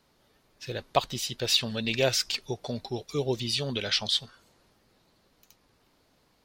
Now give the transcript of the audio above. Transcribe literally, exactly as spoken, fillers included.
C'est la participation monégasque au concours Eurovision de la chanson.